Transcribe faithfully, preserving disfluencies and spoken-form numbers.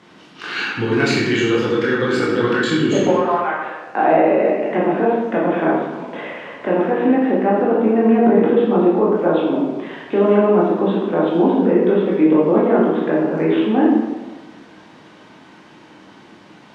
Μπορεί να σχετίζονται αυτά τα τρία περιστατικά μεταξύ τους? Ε, μπορώ να... Ε, καταρχάς, καταρχάς. Καταρχάς είναι ξεκάθαρο ότι είναι μια περίπτωση μαζικού εκφρασμού. Και όταν λέμε μαζικός εκφρασμός, στην περίπτωση του Κιτοδό, για να το ξεκαθαρίσουμε,